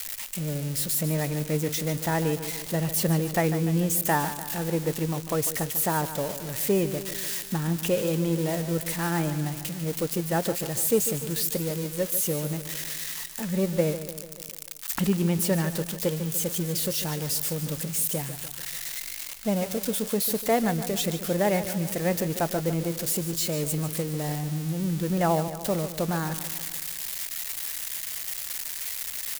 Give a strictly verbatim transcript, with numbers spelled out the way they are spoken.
Eh, sosteneva che nei paesi occidentali la razionalità illuminista avrebbe prima o poi scalzato la fede, ma anche Emil Durkheim, che aveva ipotizzato che la stessa industrializzazione avrebbe ridimensionato tutte le iniziative sociali a sfondo cristiano. Bene, proprio su questo tema mi piace ricordare anche un intervento di Papa Benedetto sedicesimo che nel duemilaotto, l'otto marzo,